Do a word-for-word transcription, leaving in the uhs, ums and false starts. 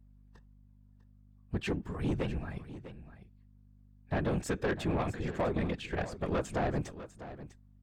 what you're breathing like. Now don't sit there too long because you're probably going to get stressed, but let's dive into let's dive into